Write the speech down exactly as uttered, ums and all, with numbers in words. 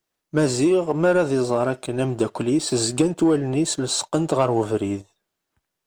Maziɣ mi ara d-iẓer akken amdakel-is zgant wallen-is leṣqent ɣer ubrid.